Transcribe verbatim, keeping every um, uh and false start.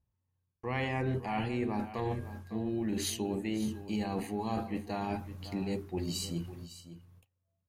Brian arrive à temps pour le sauver et avouera plus tard qu'il est policier.